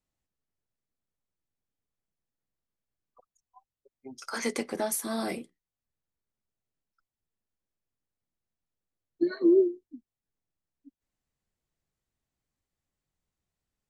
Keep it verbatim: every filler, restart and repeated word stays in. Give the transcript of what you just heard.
聞かせてください。うんうん。